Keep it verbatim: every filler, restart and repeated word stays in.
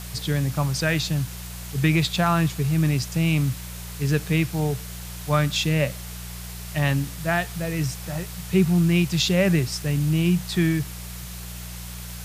during the conversation, the biggest challenge for him and his team is that people won't share. And that that is that people need to share this. They need to